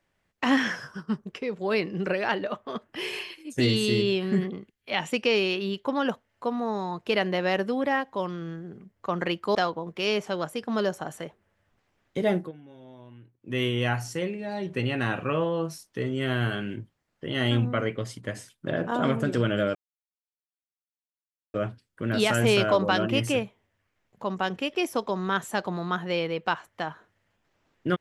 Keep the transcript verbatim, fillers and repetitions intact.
Ah, qué buen regalo. Sí, sí. Y mm, así que, ¿y cómo los, cómo quieran de verdura con, con ricota o con queso, algo así? ¿Cómo los hace? Eran como de acelga y tenían arroz, tenían, tenían ahí un par Ah, de cositas. Eh, Estaba bastante ay. bueno, la verdad. Con una ¿Y hace salsa con boloñesa. panqueque? ¿Con panqueques o con masa como más de, de pasta? No,